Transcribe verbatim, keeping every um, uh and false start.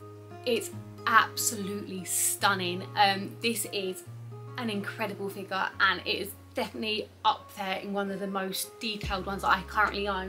It's absolutely stunning. Um, this is an incredible figure and it is definitely up there in one of the most detailed ones that I currently own.